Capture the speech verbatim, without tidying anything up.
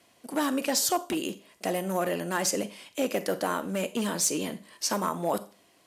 vähän mikä sopii tälle nuorelle naiselle, eikä tota, me ihan siihen samaan muottiin.